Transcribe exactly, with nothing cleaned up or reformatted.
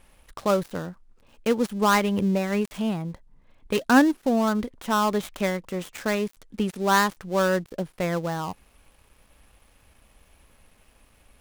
Closer. It was writing in Mary's hand. The unformed, childish characters traced these last words of farewell.